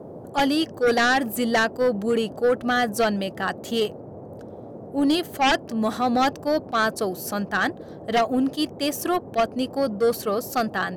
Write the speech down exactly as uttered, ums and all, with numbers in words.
Ali collar जिल्लाको बुढीकोटमा जन्मेका थिए। उनी फत मुहम्मदको पाँचौँ सन्तान र उनकी तेस्रो पत्नीको दोस्रो सन्तान